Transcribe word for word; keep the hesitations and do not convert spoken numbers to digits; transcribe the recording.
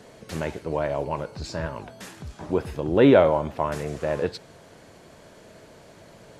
to make it the way I want it to sound. With the Leo, I'm finding that it's